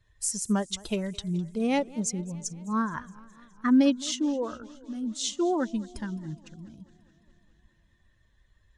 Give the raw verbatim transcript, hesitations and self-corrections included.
as much care to me dead as he was alive. I made sure, made sure he'd come after me.